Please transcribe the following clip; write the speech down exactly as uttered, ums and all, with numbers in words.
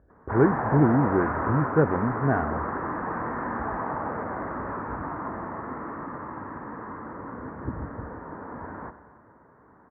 Plate blue with D seven now.